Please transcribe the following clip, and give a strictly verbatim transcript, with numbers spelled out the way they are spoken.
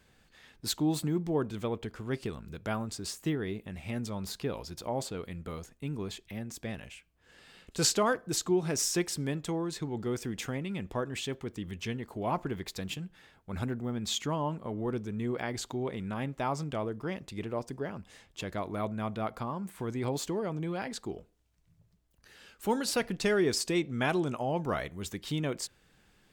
The school's new board developed a curriculum that balances theory and hands-on skills. It's also in both English and Spanish. To start, the school has six mentors who will go through training in partnership with the Virginia Cooperative Extension. one hundred Women Strong awarded the new ag school a nine thousand dollars grant to get it off the ground. Check out loud now dot com for the whole story on the new ag school. Former Secretary of State Madeleine Albright was the keynote